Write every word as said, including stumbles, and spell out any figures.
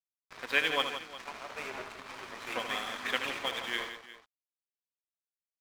Has anyone, from a criminal point of view,